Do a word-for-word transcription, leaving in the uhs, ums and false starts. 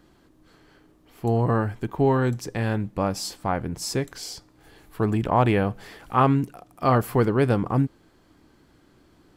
for the chords and bus five and six for lead audio. Um, or for the rhythm. I'm